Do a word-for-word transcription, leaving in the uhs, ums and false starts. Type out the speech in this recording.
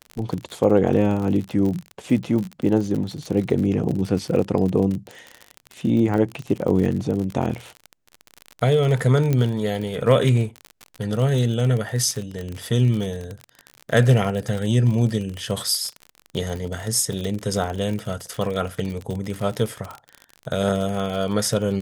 ممكن تتفرج عليها على اليوتيوب، في يوتيوب بينزل مسلسلات جميلة ومسلسلات رمضان، في حاجات كتير قوي يعني زي ما انت عارف. ايوه، انا كمان من يعني رأيي من رأيي اللي انا بحس ان الفيلم قادر على تغيير مود الشخص. يعني بحس ان انت زعلان فهتتفرج على فيلم كوميدي فهتفرح. آه مثلا